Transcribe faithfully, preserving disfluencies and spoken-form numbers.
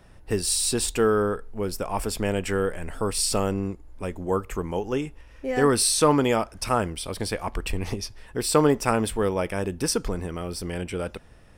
his sister was the office manager and her son like worked remotely. Yeah. There was so many times, I was going to say opportunities. There's so many times where like I had to discipline him. I was the manager of that.